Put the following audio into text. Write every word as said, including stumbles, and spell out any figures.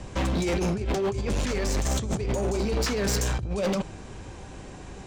Yeah, to whip away your fears, to whip away your tears. When